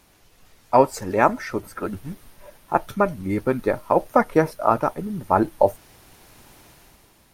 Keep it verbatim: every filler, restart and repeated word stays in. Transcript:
Aus Lärmschutzgründen hat man neben der Hauptverkehrsader einen Wall aufgestellt.